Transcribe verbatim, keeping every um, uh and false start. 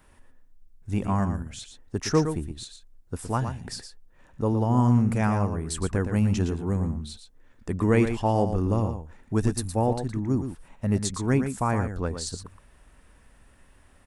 The armors, the trophies, the flags, the long galleries with their ranges of rooms, the great hall below with its vaulted roof and its great fireplace of